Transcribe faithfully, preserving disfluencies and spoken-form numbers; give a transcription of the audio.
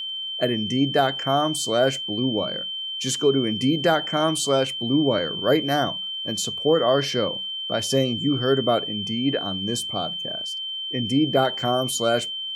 at Indeed.com slash Blue Wire. Just go to Indeed.com slash Blue Wire right now and support our show by saying you heard about Indeed on this podcast. Indeed.com slash